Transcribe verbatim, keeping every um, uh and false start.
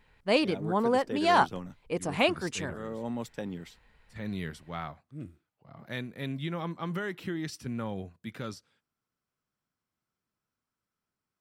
They didn't yeah, want to let me up. It's a handkerchief. Almost ten years. Ten years. Wow. Hmm. Wow. And and you know, I'm I'm very curious to know because